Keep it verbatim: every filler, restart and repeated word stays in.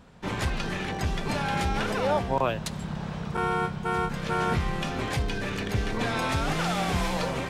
Boy.